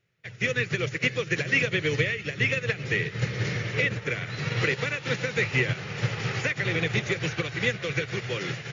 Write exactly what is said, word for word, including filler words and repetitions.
Acciones de los equipos de la Liga B B V A y la Liga Delante. Entra, prepara tu estrategia. Sácale beneficio a tus conocimientos del fútbol.